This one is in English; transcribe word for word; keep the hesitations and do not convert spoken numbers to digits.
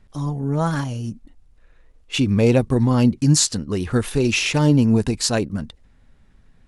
All right. She made up her mind instantly, her face shining with excitement.